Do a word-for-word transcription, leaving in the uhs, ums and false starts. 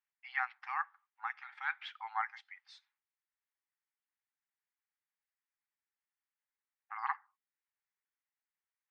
Ian Thorpe, Michael Phelps o Mark Spitz.